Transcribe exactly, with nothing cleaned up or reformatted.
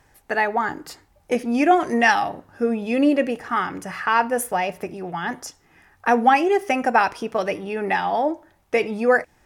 that I want. If you don't know who you need to become to have this life that you want, I want you to think about people that you know that you are